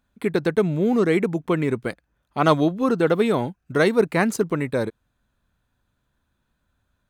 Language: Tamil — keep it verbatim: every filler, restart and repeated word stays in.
கிட்டத்தட்ட மூணு ரைடு புக் பண்ணிருப்பேன், ஆனா ஒவ்வொரு தடவையும் டிரைவர் கேன்ஸல் பண்ணிட்டாரு.